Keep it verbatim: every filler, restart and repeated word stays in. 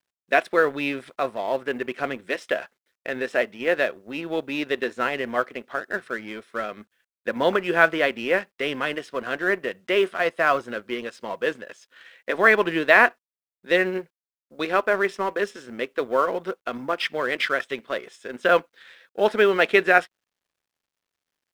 That's where we've evolved into becoming Vista, and this idea that we will be the design and marketing partner for you from the moment you have the idea, day minus one hundred, to day five thousand of being a small business. If we're able to do that, then we help every small business and make the world a much more interesting place. And so ultimately, when my kids ask